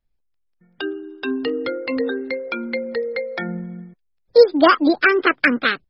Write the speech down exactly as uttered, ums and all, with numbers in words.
Ih, gak diangkat-angkat.